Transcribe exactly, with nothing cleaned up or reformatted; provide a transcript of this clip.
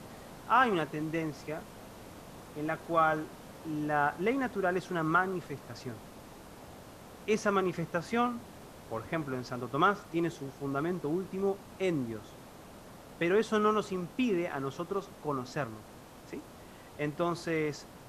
hay una tendencia en la cual la ley natural es una manifestación. Esa manifestación, por ejemplo en Santo Tomás, tiene su fundamento último en Dios. Pero eso no nos impide a nosotros conocerlo, ¿sí? Entonces,